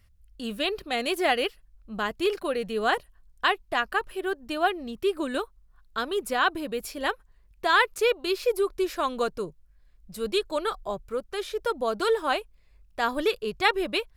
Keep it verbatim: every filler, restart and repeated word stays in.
Event ম্যানেজারের বাতিল করে দেওয়ার আর টাকা ফেরত দেওয়ার নীতিগুলো আমি যা ভেবেছিলাম তার চেয়ে বেশি যুক্তিসঙ্গত। যদি কোনও অপ্রত্যাশিত বদল হয় তাহলে এটা ভেবে